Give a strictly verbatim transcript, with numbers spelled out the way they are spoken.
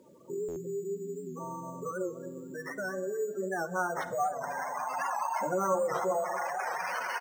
They sang in that high spot, and I was going,